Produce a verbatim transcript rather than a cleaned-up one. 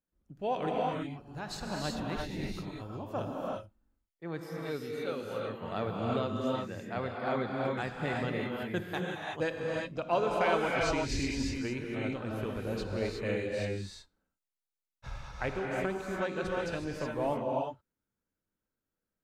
What are you? That's some imagination. I love it. It would, it would be so wonderful. I would love to see that. I would, I would, I'd pay money for that. the, the other thing I want to see in season three, and I don't really feel that that's great, is I don't think you like this, but tell me if I'm wrong.